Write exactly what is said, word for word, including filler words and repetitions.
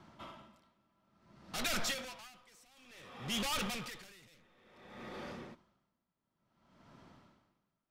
अगरचे वो आपके सामने दीवार बन के खड़े हैं,